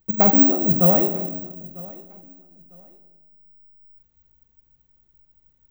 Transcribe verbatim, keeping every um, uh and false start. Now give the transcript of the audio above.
Pattinson estaba ahí.